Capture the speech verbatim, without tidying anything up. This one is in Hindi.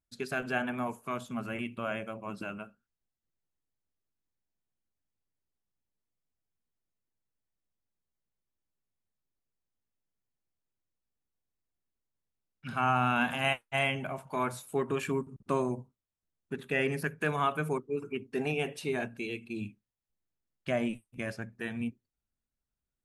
उसके साथ जाने में ऑफ कोर्स मजा ही तो आएगा बहुत ज्यादा। हाँ, एंड ऑफ कोर्स फोटोशूट तो कुछ कह ही नहीं सकते, वहां पे फोटोज इतनी अच्छी आती है कि क्या ही कह सकते हैं।